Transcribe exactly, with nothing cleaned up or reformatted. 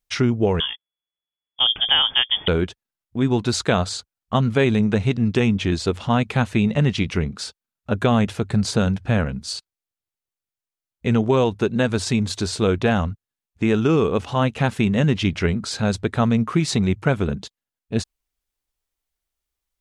True Warrior episode, we will discuss Unveiling the Hidden Dangers of High Caffeine Energy Drinks, a guide for concerned parents. In a world that never seems to slow down, the allure of high caffeine energy drinks has become increasingly prevalent,